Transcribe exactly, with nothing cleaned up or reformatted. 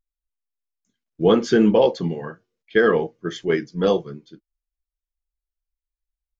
Once in Baltimore, Carol persuades Melvin to